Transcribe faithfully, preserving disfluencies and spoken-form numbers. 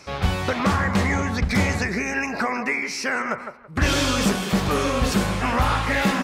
But my music is a healing condition. Blues, blues, rock and